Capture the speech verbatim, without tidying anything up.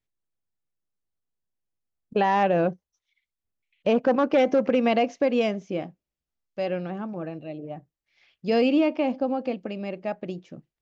Claro, es como que tu primera experiencia, pero no es amor en realidad. Yo diría que es como que el primer capricho.